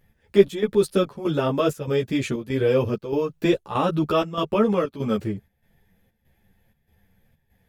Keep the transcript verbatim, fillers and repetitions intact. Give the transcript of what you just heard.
કે જે પુસ્તક હું લાંબા સમયથી શોધી રહ્યો હતો તે આ દુકાનમાં પણ મળતું નથી.